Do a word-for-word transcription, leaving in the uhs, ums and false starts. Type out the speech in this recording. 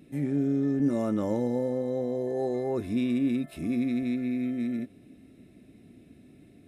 ゆなのひき